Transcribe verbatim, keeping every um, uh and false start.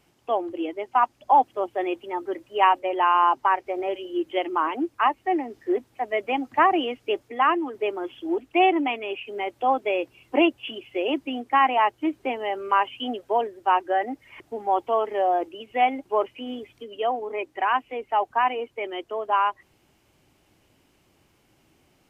octombrie, de fapt opt o să ne vină hârtia de la partenerii germani, astfel încât să vedem care este planul de măsuri, termene și metode precise prin care aceste mașini Volkswagen cu motor diesel vor fi, știu eu, retrase sau care este metoda